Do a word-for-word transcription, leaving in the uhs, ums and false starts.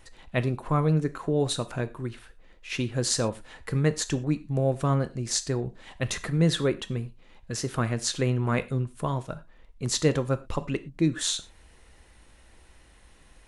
and inquiring the cause of her grief, she herself commenced to weep more violently still, and to commiserate me, as if I had slain my own father, instead of a public goose.